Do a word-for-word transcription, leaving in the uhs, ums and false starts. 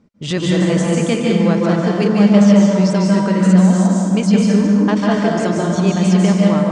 Je vous adresse ces quelques mots afin que vous ayez une version plus ample de connaissances, mais surtout, afin que vous entendiez ma super voix.